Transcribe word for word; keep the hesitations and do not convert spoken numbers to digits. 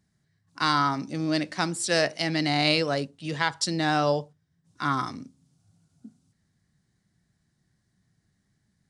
Um, and when it comes to M and A, like you have to know, um,